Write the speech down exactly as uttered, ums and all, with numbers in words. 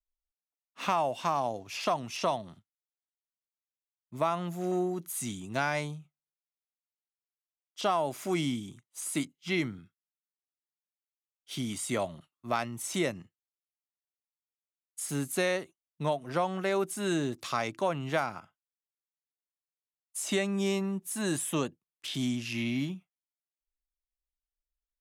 浩浩荡荡，萬物自哀。朝暉夕陰，氣象萬千。此節樂讓六字太乾也，千音自述譬喻。